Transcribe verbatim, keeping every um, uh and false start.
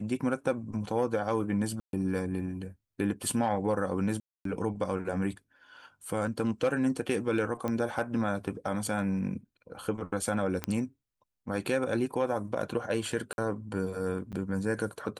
يديك مرتب متواضع قوي بالنسبة لل... لل... للي بتسمعه بره، او بالنسبة لأوروبا او لأمريكا. فانت مضطر ان انت تقبل الرقم ده لحد ما تبقى مثلا خبرة سنة ولا اتنين. وبعد كده بقى ليك وضعك بقى، تروح اي شركة ب... بمزاجك، تحط